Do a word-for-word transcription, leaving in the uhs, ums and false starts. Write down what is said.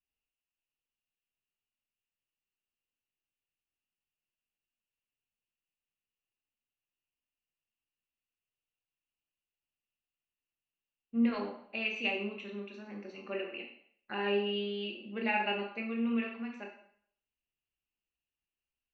No, eh, sí hay muchos, muchos acentos en Colombia. Hay, la verdad no tengo el número como exacto.